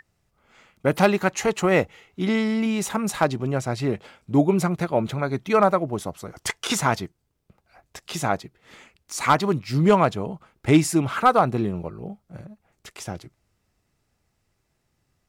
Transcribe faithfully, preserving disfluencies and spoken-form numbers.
메탈리카 최초의 일, 이, 삼, 사 집은요 사실 녹음 상태가 엄청나게 뛰어나다고 볼 수 없어요. 특히 사 집. 특히 사 집. 사 집은 유명하죠. 베이스음 하나도 안 들리는 걸로. 특히 사 집.